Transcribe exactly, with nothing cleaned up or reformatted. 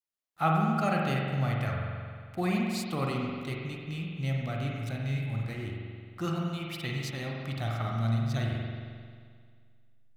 आबुं karate कुमाइटआव, point स्क'रिं टेकनिकनि नेमबादि नुजानायनि अनगायै गोहोमनि फिथायनि सायाव बिथा खालामनानै जायो।